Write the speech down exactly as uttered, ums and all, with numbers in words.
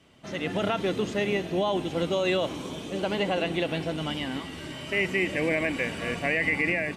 Serie, fue rápido tu serie, tu auto sobre todo, digo, eso también te deja tranquilo pensando mañana, ¿no? Sí, sí, seguramente. Eh, sabía que quería,